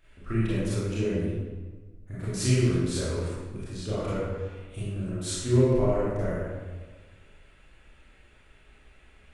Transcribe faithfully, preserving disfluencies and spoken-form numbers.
pretense of a journey, and concealed himself with his daughter in an obscure part of the garden.